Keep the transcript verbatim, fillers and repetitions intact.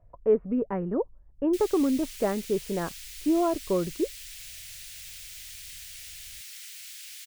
ఎస్బీఐలో ఇంతకు ముందు స్కాన్ చేసిన క్యూఆర్ కోడ్కి